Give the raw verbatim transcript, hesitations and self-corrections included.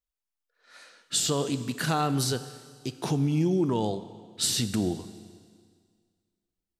So it becomes a communal Siddur.